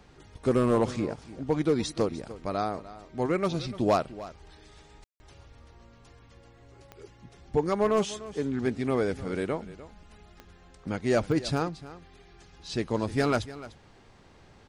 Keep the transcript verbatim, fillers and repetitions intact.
cronología, un poquito de historia, para volvernos a situar. Pongámonos en el veintinueve de febrero. En aquella fecha se conocían las